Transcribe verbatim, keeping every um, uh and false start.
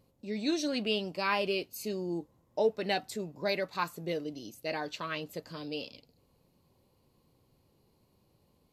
you're usually being guided to open up to greater possibilities that are trying to come in.